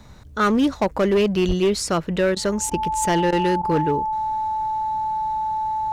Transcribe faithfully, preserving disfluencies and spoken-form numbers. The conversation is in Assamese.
আমি সকলোৱে দিল্লীৰ ছফদৰজং চিকিৎসালয়লৈ গ'লোঁ।